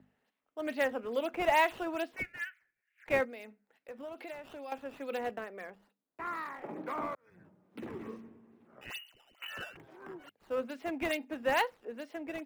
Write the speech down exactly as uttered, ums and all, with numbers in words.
Let me tell you something. Little kid Ashley would have seen this. Scared me. If little kid Ashley watched this, she would have had nightmares. So is this him getting possessed? Is this him getting